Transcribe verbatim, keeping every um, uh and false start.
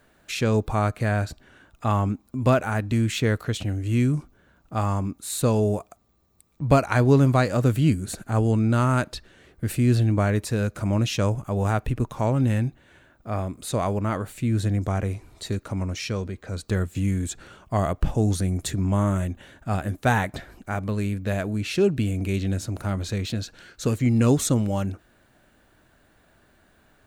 show podcast. Um, but I do share Christian view. Um, so, but I will invite other views. I will not refuse anybody to come on a show. I will have people calling in. Um, so I will not refuse anybody to come on a show because their views are opposing to mine. Uh, in fact, I believe that we should be engaging in some conversations. So if you know someone